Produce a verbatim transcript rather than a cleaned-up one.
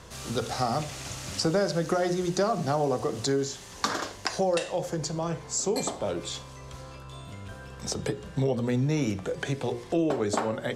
the pan. So there's my gravy done. Now all I've got to do is pour it off into my sauce boat. It's a bit more than we need, but people always want extra.